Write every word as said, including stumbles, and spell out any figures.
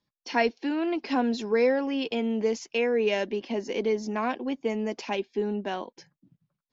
Typhoon comes rarely in this area because it is not within the typhoon belt.